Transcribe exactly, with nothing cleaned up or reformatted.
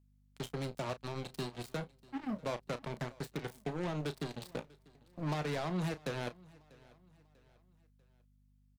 som inte hade någon betydelse. Mm. Bara för att de kanske skulle få en betydelse. Marianne hette den här